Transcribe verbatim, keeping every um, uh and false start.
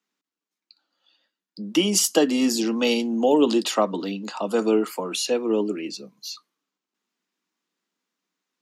These studies remain morally troubling, however, for several reasons.